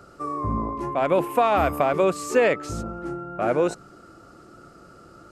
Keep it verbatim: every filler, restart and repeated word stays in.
five oh five, five oh six, five oh